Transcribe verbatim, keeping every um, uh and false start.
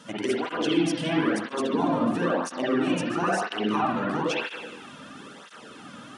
and is what James Cameron's most well-known films and remains a classic in popular culture.